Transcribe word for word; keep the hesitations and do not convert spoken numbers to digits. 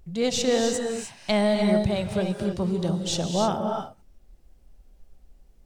dishes, and you're paying for the people who don't show up.